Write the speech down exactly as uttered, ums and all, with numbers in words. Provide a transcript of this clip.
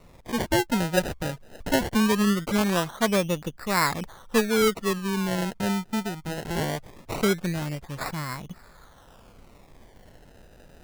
Suspecting a whisper, trusting that in the general hubbub of the crowd, her words would remain unheeded by all, save the man at her side.